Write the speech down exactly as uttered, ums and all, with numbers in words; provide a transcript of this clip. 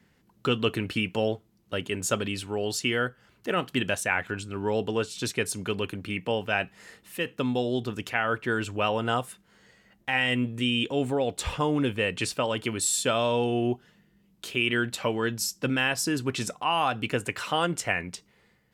good-looking people, like, in some of these roles here. They don't have to be the best actors in the role, but let's just get some good-looking people that fit the mold of the characters well enough. And the overall tone of it just felt like it was so catered towards the masses, which is odd because the content